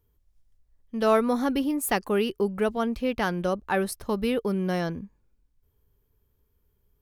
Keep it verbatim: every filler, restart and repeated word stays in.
দৰমহাবিহীন চাকৰি উগ্ৰপন্থীৰ তাণ্ডৱ আৰু স্থবিৰ উন্নয়ন